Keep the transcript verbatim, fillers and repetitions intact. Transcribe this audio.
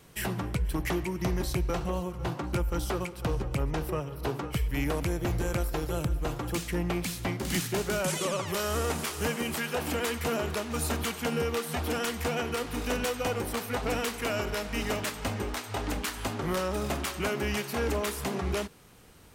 تو که بودی مثل بهار، نفسات با همه فرق داشت. بیا ببین درخت قلبم، تو که نیستی ریخته بردار. من ببین چه قشنگ کردم واسه تو، چه لباسی تنگ کردم تو دلم، برام سفره پهن کردم. بیا من لبه یه تراس موندم.